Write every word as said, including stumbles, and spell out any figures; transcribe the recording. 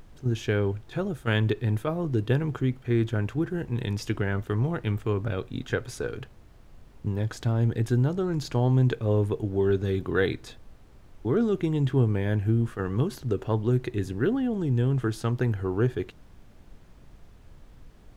to the show, tell a friend, and follow the Denim Creek page on Twitter and Instagram for more info about each episode. Next time, it's another installment of Were They Great? We're looking into a man who, for most of the public, is really only known for something horrific